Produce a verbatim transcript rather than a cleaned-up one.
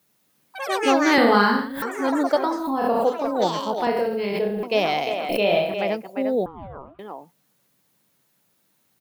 แล้วไงวะแล้วมึงก็ต้องคอยประคบประหงมเขาไปจนไงจนแก่แก่กันไปทั้งคู่